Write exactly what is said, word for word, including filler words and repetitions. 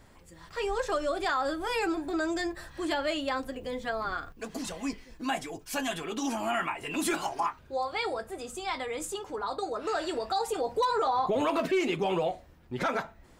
他有手有脚的，为什么不能跟顾小薇一样自力更生啊？那顾小薇卖酒三教九流都上那儿买去，能学好吗？我为我自己心爱的人辛苦劳动，我乐意，我高兴，我光荣。光荣个屁！你光荣！你看看，